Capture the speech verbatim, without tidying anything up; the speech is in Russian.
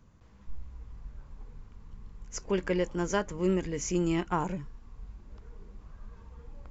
сколько лет назад вымерли синие ары